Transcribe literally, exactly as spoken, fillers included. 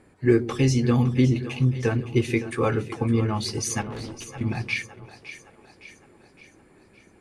Le président Bill Clinton effectua le premier lancer simple du match.